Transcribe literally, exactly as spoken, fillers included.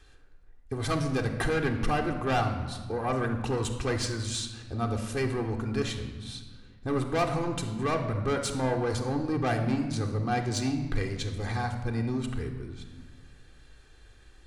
It was something that occurred in private grounds or other enclosed places and under favorable conditions. It was brought home to Grubb and Bert Smallways only by means of the magazine page of the halfpenny newspapers.